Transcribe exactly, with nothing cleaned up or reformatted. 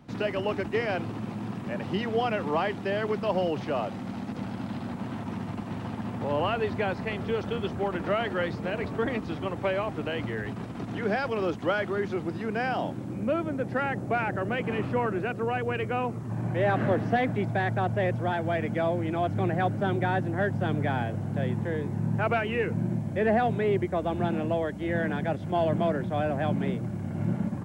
Let's take a look again, and he won it right there with the hole shot. Well, a lot of these guys came to us through the sport of drag racing. That experience is going to pay off today, Gary. You have one of those drag racers with you now. Moving the track back or making it short, is that the right way to go? Yeah, for safety's fact, I'd say it's the right way to go. You know, it's going to help some guys and hurt some guys, to tell you the truth. How about you? It'll help me because I'm running a lower gear and I got a smaller motor, so it'll help me.